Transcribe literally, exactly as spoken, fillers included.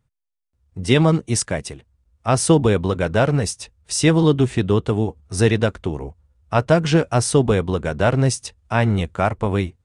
Демон-искатель. Особая благодарность Всеволоду Федотову за редактуру, а также особая благодарность Анне Карповой